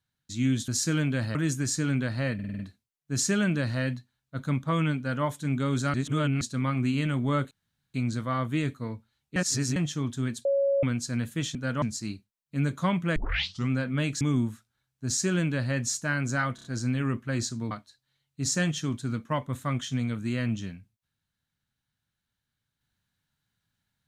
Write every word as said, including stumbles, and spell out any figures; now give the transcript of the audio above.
used the cylinder head. What is the cylinder head? The cylinder head, a component that often goes unnoticed among the inner workings of our vehicle, is essential to its performance and efficiency. In the complex room that makes move, the cylinder head stands out as an irreplaceable part, essential to the proper functioning of the engine.